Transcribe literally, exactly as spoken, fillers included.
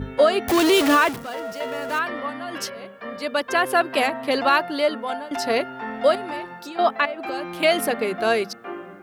ओहि कुली घाट पर जे मैदान बनल छै, जे बच्चा सबकेँ खेलबाक लेल बनल छै, ओहिमे कियो आबि कऽ खेल सकैत अछि।